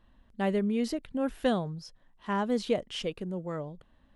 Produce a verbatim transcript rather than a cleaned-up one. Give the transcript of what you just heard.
Neither music nor films have as yet shaken the world.